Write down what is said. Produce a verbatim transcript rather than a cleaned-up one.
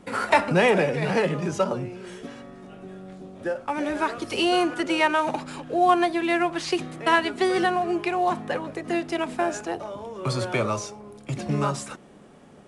Skämt. Nej, nej, nej, det är sant. Ja, men hur vackert är inte det när, åh, när Julia Roberts sitter där i bilen och hon gråter och tittar ut genom fönstret. Och så spelas It Must